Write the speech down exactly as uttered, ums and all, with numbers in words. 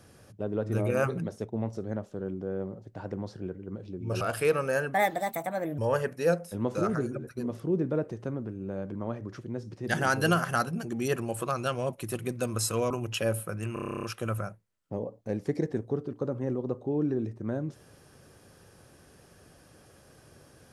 لا دلوقتي ده بقى جامد. مسكوه منصب هنا في ال- في الاتحاد المصري لل- ما شاء لل- اخيرا يعني البلد بدأت تهتم بالمواهب ديت، ده المفروض حاجه جامده ال- جدا. المفروض البلد تهتم بال- بالمواهب وتشوف الناس بتدي احنا عندنا احنا امكانيات. عددنا كبير، المفروض عندنا مواهب كتير جدا، بس هو له متشاف، فدي المشكله فعلا. هو الفكره كره القدم هي اللي واخده كل الاهتمام